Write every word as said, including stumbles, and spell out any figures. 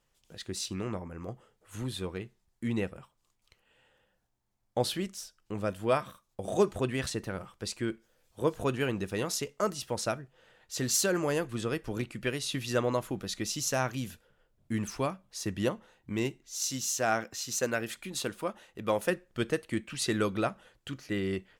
Parce que sinon, normalement, vous aurez une erreur. Ensuite, on va devoir reproduire cette erreur. Parce que reproduire une défaillance, c'est indispensable. C'est le seul moyen que vous aurez pour récupérer suffisamment d'infos. Parce que si ça arrive une fois, c'est bien. Mais si ça, si ça n'arrive qu'une seule fois, eh ben en fait, peut-être que tous ces logs-là, toutes les,